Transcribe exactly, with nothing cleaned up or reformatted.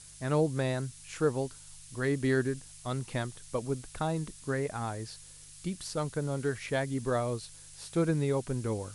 An old man, shriveled, gray-bearded, unkempt, but with kind gray eyes, deep sunken under shaggy brows, stood in the open door.